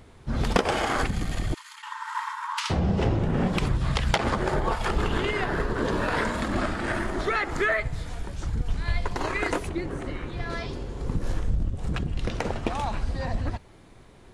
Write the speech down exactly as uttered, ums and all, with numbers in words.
Dread bitch! Look at his skid stain.